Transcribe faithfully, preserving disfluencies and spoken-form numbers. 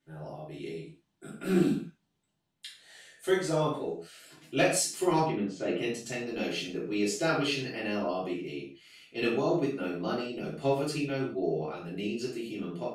L R B E. For example, let's, for argument's sake, entertain the notion that we establish an N L R B E. In a world with no money, no poverty, no war, and the needs of the human population